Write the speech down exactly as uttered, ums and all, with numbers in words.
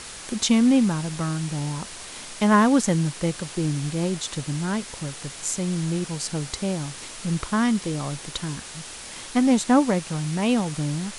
The chimney might have burned out, and I was in the thick of being engaged to the night clerk at the Singing Needles Hotel in Pineville at the time, and there's no regular mail there,